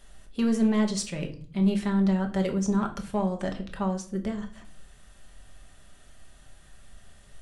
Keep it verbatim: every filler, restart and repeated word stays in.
He was a magistrate, and he found out that it was not the fall that had caused the death.